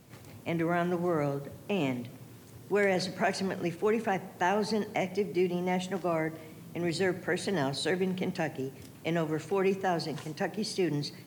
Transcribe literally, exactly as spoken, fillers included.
and around the world. And whereas approximately forty-five thousand active duty National Guard and Reserve personnel serve in Kentucky, and over forty thousand Kentucky students